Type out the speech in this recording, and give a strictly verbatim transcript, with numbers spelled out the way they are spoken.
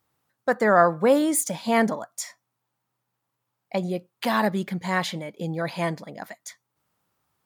But there are ways to handle it. And you gotta be compassionate in your handling of it.